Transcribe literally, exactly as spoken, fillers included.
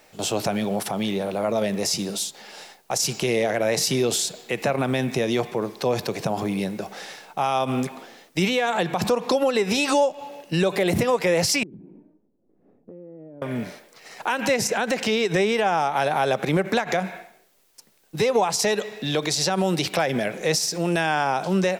nosotros también como familia, la verdad, bendecidos. Así que agradecidos eternamente a Dios por todo esto que estamos viviendo. Um, diría el pastor, ¿cómo le digo lo que les tengo que decir? Um, antes, antes que de ir a, a, a la primer placa, debo hacer lo que se llama un disclaimer. Es una, un, de,